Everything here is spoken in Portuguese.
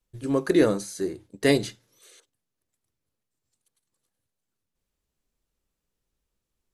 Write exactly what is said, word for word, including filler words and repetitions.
de uma criança, você entende?